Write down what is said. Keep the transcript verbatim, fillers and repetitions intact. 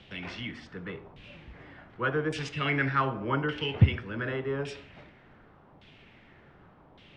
things used to be. Whether this is telling them how wonderful pink lemonade is,